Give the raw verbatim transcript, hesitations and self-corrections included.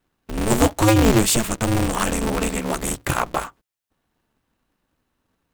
Muthũko nĩ irio cia bata mũno harĩ rũrĩrĩ rwa Gĩikamba.